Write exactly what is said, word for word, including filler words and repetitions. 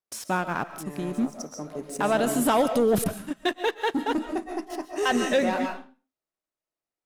Ware abzugeben. Ja, das ist aber das ist auch doof. An irgendwie. Ja.